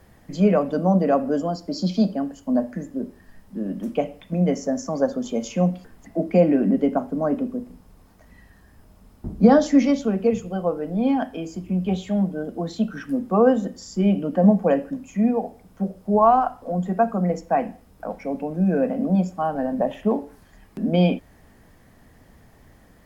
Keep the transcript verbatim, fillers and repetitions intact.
leurs demandes et leurs besoins spécifiques, hein, puisqu'on a plus de, de, de quatre mille cinq cents associations auxquelles le, le département est aux côtés. Il y a un sujet sur lequel je voudrais revenir, et c'est une question de, aussi que je me pose, c'est notamment pour la culture, pourquoi on ne fait pas comme l'Espagne ? Alors j'ai entendu euh, la ministre, hein, Madame Bachelot, mais